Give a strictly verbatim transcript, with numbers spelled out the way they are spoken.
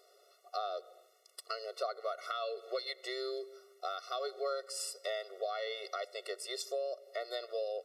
Uh, I'm going to talk about how what you do, uh, how it works, and why I think it's useful, and then we'll